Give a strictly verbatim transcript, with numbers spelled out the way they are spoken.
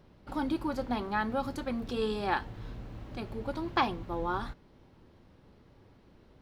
คนที่กูจะแต่งงานด้วยเขาจะเป็นเกย์อะแต่กูก็ต้องแต่งปะวะ